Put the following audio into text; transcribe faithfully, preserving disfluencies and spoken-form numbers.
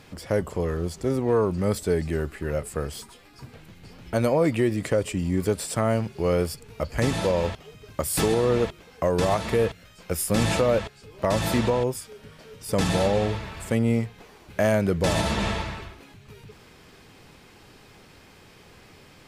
It's headquarters. This is where most of the gear appeared at first. And the only gear you could actually use at the time was a paintball, a sword, a rocket, a slingshot, bouncy balls, some wall thingy, and a bomb.